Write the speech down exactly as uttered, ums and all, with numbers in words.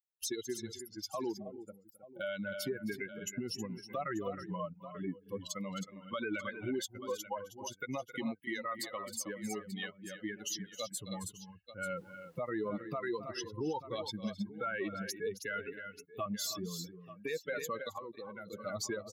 se olisi ilmeisesti siis halunnut, että nämä cheerleaderit olisi myös voinut tarjoilemaan, eli toisin sanoen välillä näitä huiskat olisi vaihtunut sitten nakkimukia ja ranskalaisia ja muihin ja, ja viety sinne katsomaan tarjoiltu ruokaa sinne, mutta tämä ei ilmeisesti ei käy tanssijoille. D P S on aika haluta enää tätä asiaa